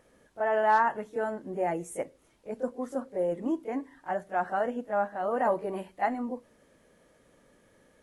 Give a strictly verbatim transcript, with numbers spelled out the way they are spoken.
para la región de Aysén. Estos cursos permiten a los trabajadores y trabajadoras o quienes están en búsqueda